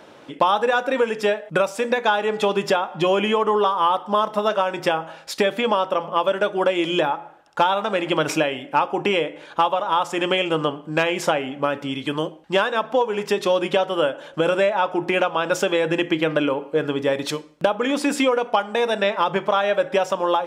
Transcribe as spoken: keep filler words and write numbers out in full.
പാതിരാത്രി വിളിച്ച് ഡ്രസ്സിന്റെ കാര്യം ചോദിച്ച ജോലിയോടുള്ള ആത്മാർത്ഥത കാണിച്ച സ്റ്റെഫി മാത്രം അവരുടെ കൂടെ ഇല്ല. കാരണം എനിക്ക് മനസ്സിലായി, ആ കുട്ടിയെ അവർ ആ സിനിമയിൽ നിന്നും നൈസായി മാറ്റിയിരിക്കുന്നു. ഞാൻ അപ്പോ വിളിച്ച് ചോദിക്കാത്തത് വെറുതെ ആ കുട്ടിയുടെ മനസ്സ് വേദനിപ്പിക്കണ്ടല്ലോ എന്ന് വിചാരിച്ചു. ഡബ്ല്യു സി സിയോട് പണ്ടേ തന്നെ അഭിപ്രായ വ്യത്യാസമുള്ള